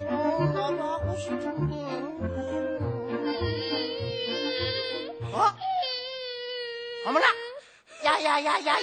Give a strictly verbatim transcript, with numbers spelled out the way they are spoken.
나도 하고 싶은데. 어? 어머나! 야야야야!